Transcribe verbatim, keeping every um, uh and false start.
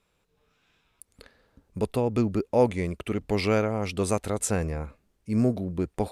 Bo to byłby ogień, który pożera aż do zatracenia i mógłby